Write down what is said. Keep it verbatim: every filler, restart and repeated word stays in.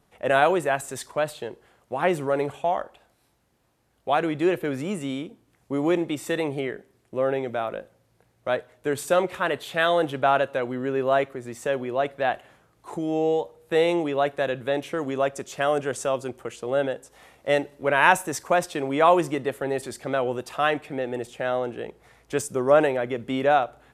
And I always ask this question, why is running hard? Why do we do it? If it was easy, we wouldn't be sitting here learning about it, right? There's some kind of challenge about it that we really like. As he said, we like that cool thing. We like that adventure. We like to challenge ourselves and push the limits. And when I ask this question, we always get different answers come out. Well, the time commitment is challenging. Just the running, I get beat up.